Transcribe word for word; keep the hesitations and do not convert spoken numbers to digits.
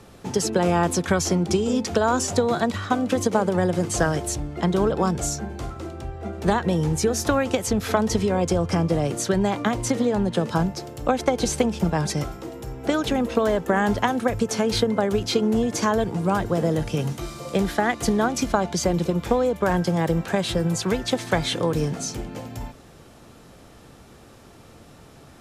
Display ads across Indeed, Glassdoor, and hundreds of other relevant sites, and all at once. That means your story gets in front of your ideal candidates when they're actively on the job hunt, or if they're just thinking about it. Build your employer brand and reputation by reaching new talent right where they're looking. In fact, ninety-five percent of employer branding ad impressions reach a fresh audience.